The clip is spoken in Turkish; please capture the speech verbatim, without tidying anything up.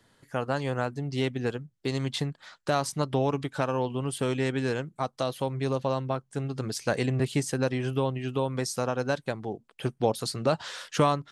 tekrardan yöneldim diyebilirim. Benim için de aslında doğru bir karar olduğunu söyleyebilirim. Hatta son bir yıla falan baktığımda da mesela elimdeki hisseler yüzde on, yüzde on beş zarar ederken bu Türk borsasında şu an